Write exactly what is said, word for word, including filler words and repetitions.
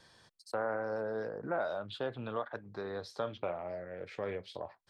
فلأ، أنا شايف إن الواحد يستمتع شوية بصراحة.